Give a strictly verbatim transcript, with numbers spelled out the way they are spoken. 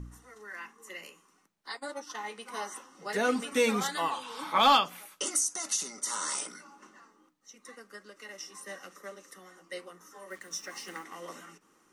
That's where we're at today. I'm a little shy because what them things are rough. Inspection time. She took a good look at it. She said acrylic toe on the big one, full reconstruction on all of them.